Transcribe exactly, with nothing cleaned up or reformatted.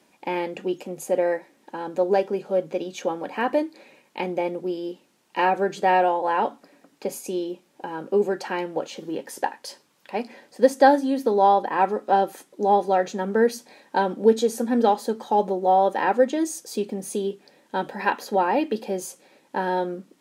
and we consider um, the likelihood that each one would happen, and then we average that all out to see um, over time what should we expect. Okay, so this does use the law of aver- of law of large numbers, um, which is sometimes also called the law of averages. So you can see um, perhaps why, because um,